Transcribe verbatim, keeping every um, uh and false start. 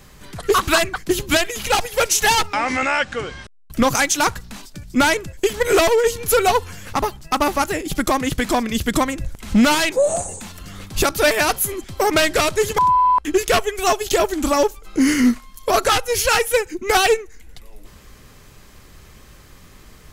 Ich blende, ich blende, ich glaube, ich werde sterben. Noch ein Schlag. Nein, ich bin low, ich bin zu low. Aber, aber warte, ich bekomme, ich bekomme ihn, ich bekomme ihn. Nein. Ich habe zwei Herzen. Oh mein Gott, ich, ich gehe auf ihn drauf, ich gehe auf ihn drauf. Oh Gott, die Scheiße. Nein.